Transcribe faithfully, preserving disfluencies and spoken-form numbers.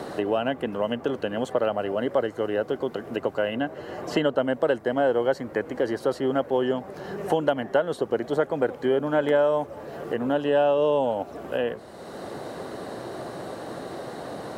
marihuana, que normalmente lo teníamos para la marihuana y para el clorhidrato de cocaína, sino también para el tema de drogas sintéticas, y esto ha sido un apoyo fundamental. Nuestro perito se ha convertido en un aliado, en un aliado eh,